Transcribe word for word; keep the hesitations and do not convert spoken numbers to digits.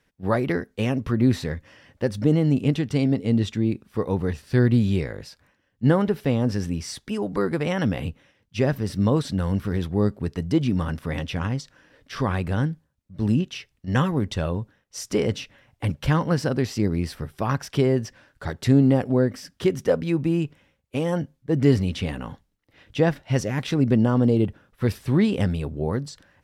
writer and producer that's been in the entertainment industry for over thirty years. Known to fans as the Spielberg of anime, Jeff is most known for his work with the Digimon franchise, Trigun, Bleach, Naruto, Stitch, and countless other series for Fox Kids, Cartoon Networks, Kids W B, and the Disney Channel. Jeff has actually been nominated for three Emmy Awards,